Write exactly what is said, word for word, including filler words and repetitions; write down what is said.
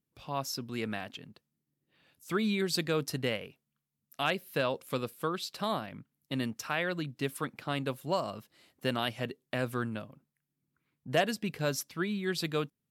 possibly imagined. Three years ago today, I felt for the first time an entirely different kind of love than I had ever known. That is because three years ago